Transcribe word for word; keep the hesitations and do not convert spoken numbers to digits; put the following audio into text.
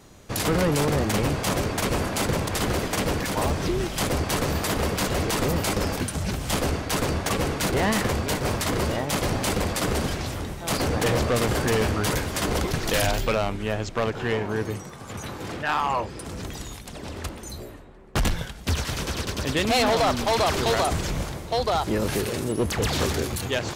Where do I know that name from? Monty? Yeah. Yeah. Yeah, his brother created Ruby. Yeah, but um, yeah, his brother created Ruby. No! And then hey, hold up, hold up, hold up, hold up! Yo, dude, I'm a little pissed. Yes.